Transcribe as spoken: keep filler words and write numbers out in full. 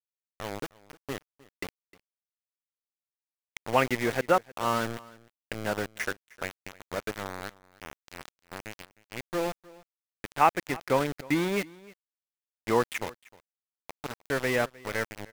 I want to give you a heads up on another church training webinar in April. The topic is going to be your choice. Put a survey up, whatever you